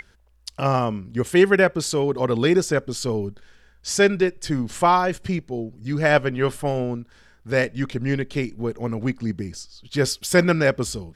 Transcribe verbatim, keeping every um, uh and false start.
um, your favorite episode or the latest episode, send it to five people you have in your phone that you communicate with on a weekly basis. Just send them the episode.